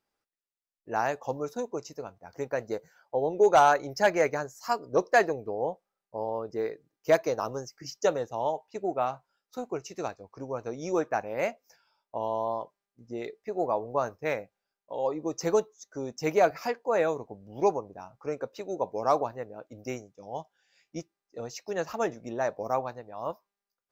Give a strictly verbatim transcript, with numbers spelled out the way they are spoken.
날 건물 소유권 취득합니다. 그러니까 이제 원고가 임차 계약이 한 넉 달 정도 어 이제 계약기에 남은 그 시점에서 피고가 소유권을 취득하죠. 그리고 나서 이월 달에 어 이제 피고가 원고한테 어 이거 재건 그 재계약 할 거예요? 그러고 물어봅니다. 그러니까 피고가 뭐라고 하냐면 임대인이죠. 이 십구 년 삼월 육일 날 뭐라고 하냐면